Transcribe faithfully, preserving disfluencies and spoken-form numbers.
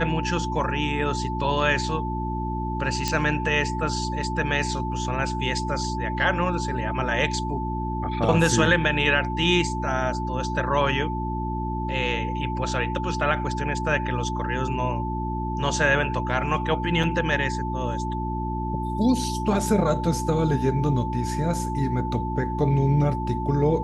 muchos corridos y todo eso. Precisamente estas, este mes pues son las fiestas de acá, ¿no? Se le llama la Expo, Ajá, donde sí. suelen venir artistas, todo este rollo. Eh, y pues ahorita pues está la cuestión esta de que los corridos no, no se deben tocar, ¿no? ¿Qué opinión te merece todo esto? Justo hace rato estaba leyendo noticias y me topé con un artículo